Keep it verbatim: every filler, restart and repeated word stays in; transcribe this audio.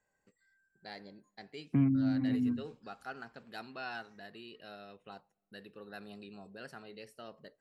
Nah, nanti hmm. uh, dari situ bakal nangkep gambar dari uh, plat dari program yang di mobile sama di desktop.